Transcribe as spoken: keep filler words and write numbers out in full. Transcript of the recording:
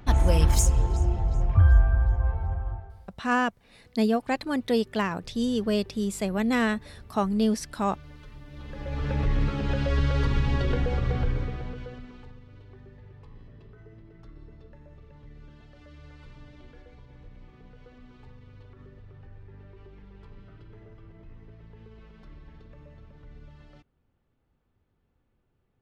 ภาพนายกรัฐมนตรีกล่าวที่เวทีเสวนาของ News Corp